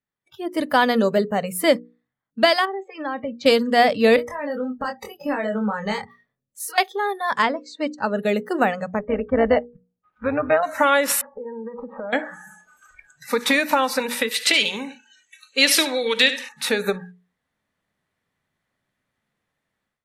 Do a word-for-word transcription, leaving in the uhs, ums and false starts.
இலக்கியத்திற்கான Nobel பரிசு பெலாரஸை நாட்டைச் சேர்ந்த எழுத்தாளரும் பத்திரிகையாளருமான ஸ்வெட்லானா அலெக்ஸிவிச் அவர்களுக்கு வழங்கப்பட்டிருக்கிறது. The Nobel Prize in Literature for two thousand fifteen is awarded to the